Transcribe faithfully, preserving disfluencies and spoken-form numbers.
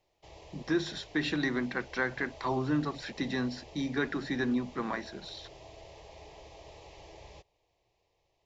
This special event attracted thousands of citizens eager to see the new premises.